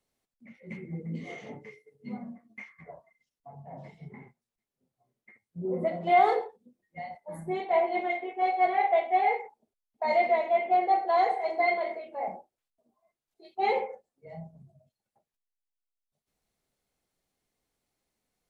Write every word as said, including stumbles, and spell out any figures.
Is it clear? इससे पहले multiply करें ब्रैकेट, पहले ब्रैकेट के अंदर प्लस एंड देन मल्टीप्लाई, ठीक है?